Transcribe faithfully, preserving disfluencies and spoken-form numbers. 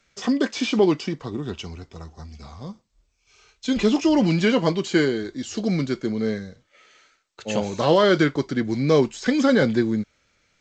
삼백칠십억을 투입하기로 결정을 했다라고 합니다. 지금 계속적으로 문제죠. 반도체 이 수급 문제 때문에. 그쵸. 어, 나와야 될 것들이 못 나오고 생산이 안 되고 있는